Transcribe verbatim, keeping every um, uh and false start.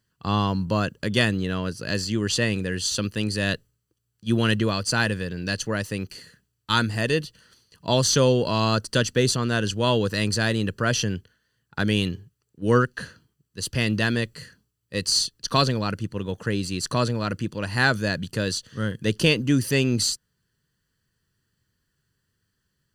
Um, but again, you know, as as you were saying, there's some things that you want to do outside of it, and that's where I think I'm headed. Also, uh, to touch base on that as well with anxiety and depression, I mean, work, this pandemic, it's it's causing a lot of people to go crazy. It's causing a lot of people to have that because right. they can't do things